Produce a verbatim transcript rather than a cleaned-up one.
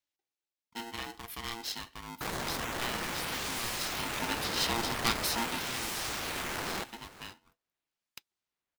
una interferència per un cas de les autoritzacions de taxa